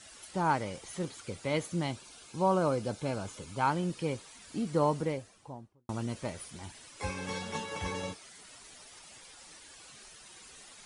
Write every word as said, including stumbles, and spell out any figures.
Stare srpske pesme, voleo je da peva sevdalinke i dobre komponovane pesme.